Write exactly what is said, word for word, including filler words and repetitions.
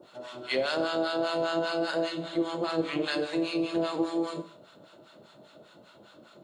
يا أيها الذين أوتوا